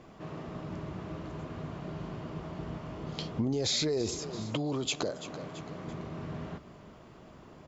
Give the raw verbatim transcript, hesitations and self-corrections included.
мне шесть дурочка